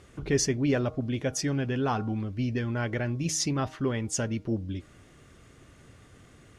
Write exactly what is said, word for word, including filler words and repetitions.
che seguì alla pubblicazione dell'album vide una grandissima affluenza di pubblico.